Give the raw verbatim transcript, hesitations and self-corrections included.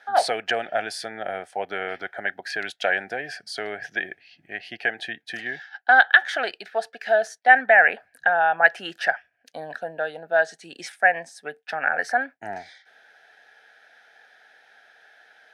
Oh. So John Allison uh, for the, the comic book series Giant Days. So the, he came to to you? Uh, actually, it was because Dan Barry, uh, my teacher in Glyndŵr University, is friends with John Allison. Mm.